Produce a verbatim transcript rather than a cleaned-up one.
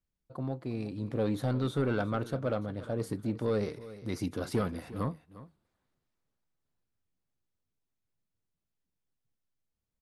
como que improvisando sobre la marcha para manejar este tipo de, de situaciones, ¿no?